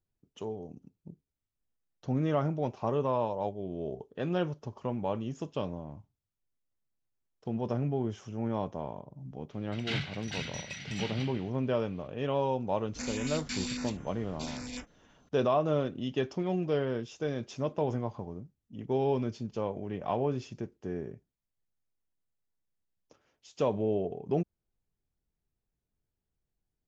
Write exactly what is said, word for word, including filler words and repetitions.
좀 돈이랑 행복은 다르다라고 옛날부터 그런 말이 있었잖아. 돈보다 행복이 중요하다. 뭐 돈이랑 행복은 다른 거다. 돈보다 행복이 우선돼야 된다. 이런 말은 진짜 옛날부터 있었던 말이구나. 근데 나는 이게 통용될 시대는 지났다고 생각하거든. 이거는 진짜 우리 아버지 시대 때 진짜 뭐